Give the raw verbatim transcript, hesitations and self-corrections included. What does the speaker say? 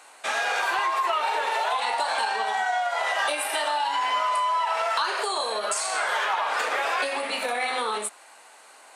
I got that one. Is that uh, I thought it would be very nice